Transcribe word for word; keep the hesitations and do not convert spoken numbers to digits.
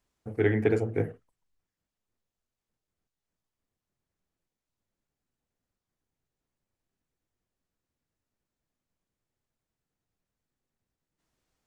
Pero qué interesante.